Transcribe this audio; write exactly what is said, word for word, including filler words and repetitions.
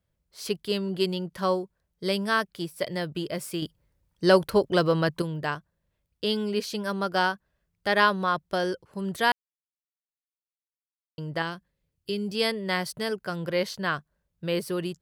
ꯁꯤꯛꯀꯤꯝꯒꯤ ꯅꯤꯡꯊꯧ ꯂꯩꯉꯥꯛꯀꯤ ꯆꯠꯅꯕꯤ ꯑꯁꯤ ꯂꯧꯊꯣꯛꯂꯕ ꯃꯇꯨꯡꯗ ꯏꯪ ꯂꯤꯁꯤꯡ ꯑꯃꯒ ꯇꯔꯥꯃꯥꯄꯜ ꯍꯨꯝꯗ꯭ꯔꯥꯗ ꯏꯟꯗꯤꯌꯟ ꯅꯦꯁꯅꯦꯜ ꯀꯪꯒ꯭ꯔꯦꯁꯅ ꯃꯦꯖꯣꯔꯤꯇꯤ